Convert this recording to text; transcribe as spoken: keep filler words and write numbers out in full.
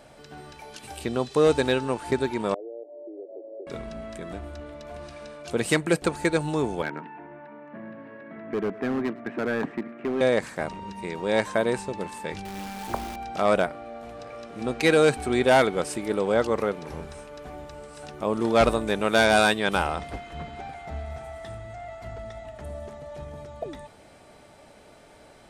Que no puedo tener un objeto que me vaya a destruir, ¿entienden? Por ejemplo, este objeto es muy bueno, pero tengo que empezar a decir qué voy a dejar. Ok, voy a dejar eso, perfecto. Ahora, no quiero destruir algo, así que lo voy a correr, ¿no? A un lugar donde no le haga daño a nada.